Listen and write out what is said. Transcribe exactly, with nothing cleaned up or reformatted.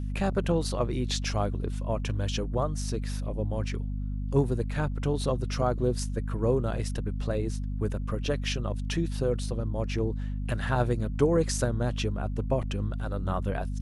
Capitals of each triglyph are to measure one-sixth of a module. Over the capitals of the triglyphs, the corona is to be placed with a projection of two-thirds of a module and having a Doric cymatium at the bottom and another at the